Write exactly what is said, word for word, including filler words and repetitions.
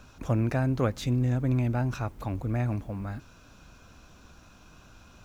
ผลการตรวจชิ้นเนื้อเป็นยังไงบ้างครับของคุณแม่ของผมอะ